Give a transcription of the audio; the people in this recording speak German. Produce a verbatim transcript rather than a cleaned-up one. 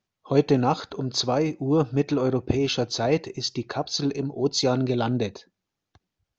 Heute Nacht um zwei Uhr mitteleuropäischer Zeit ist die Kapsel im Ozean gelandet.